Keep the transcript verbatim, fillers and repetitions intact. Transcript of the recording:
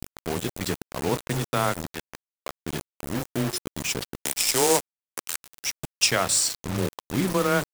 ходит, где-то колодка не так, где-то что-то еще, что-то еще. Час мук выбора,